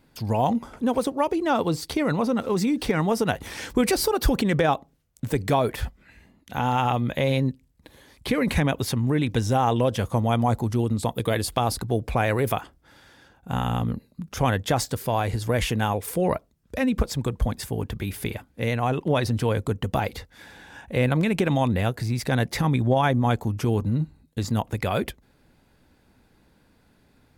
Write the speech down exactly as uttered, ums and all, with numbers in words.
wrong. No, was it Robbie? No, it was Kieran, wasn't it? It was you, Kieran, wasn't it? We were just sort of talking about the GOAT, um, and Kieran came up with some really bizarre logic on why Michael Jordan's not the greatest basketball player ever, um, trying to justify his rationale for it. And he put some good points forward, to be fair. And I always enjoy a good debate. And I'm going to get him on now because he's going to tell me why Michael Jordan is not the GOAT.